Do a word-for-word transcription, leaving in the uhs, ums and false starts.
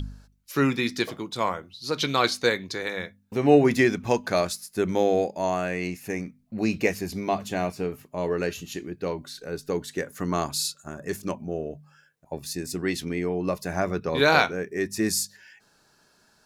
through these difficult times. It's such a nice thing to hear. The more we do the podcast, the more I think we get as much out of our relationship with dogs as dogs get from us, uh, if not more. Obviously, there's a reason we all love to have a dog. Yeah. But it is...